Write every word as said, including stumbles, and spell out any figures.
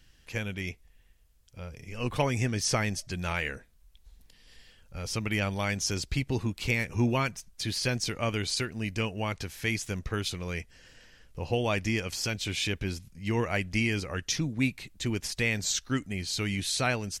Kennedy, uh, calling him a science denier. Uh, somebody online says people who can't, who want to censor others certainly don't want to face them personally. The whole idea of censorship is your ideas are too weak to withstand scrutiny, so you silence